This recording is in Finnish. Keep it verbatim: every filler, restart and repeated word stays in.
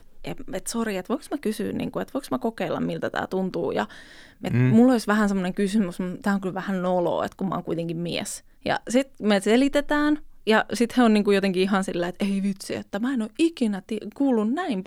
että sori, että voinko mä kysyä, niin kuin, että voinko mä kokeilla, miltä tämä tuntuu. Ja että mm. mulla olisi vähän semmoinen kysymys, tämä on kyllä vähän noloa, että kun mä oon kuitenkin mies. Ja sitten me selitetään, ja sitten he on niin kuin jotenkin ihan sillä, että ei vitsi, että mä en ole ikinä ti- kuullut näin